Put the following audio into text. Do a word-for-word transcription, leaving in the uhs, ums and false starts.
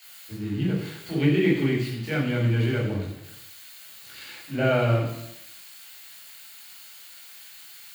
des villes, pour aider les collectivités à mieux aménager la voirie. La...